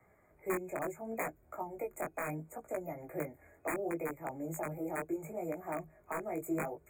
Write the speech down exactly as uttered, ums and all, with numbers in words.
勸阻衝突、抗擊疾病、促進人權、保護地球免受氣候變遷嘅影響、捍衛自由、